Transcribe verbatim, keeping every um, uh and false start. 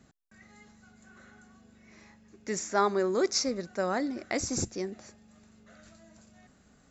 ты самый лучший виртуальный ассистент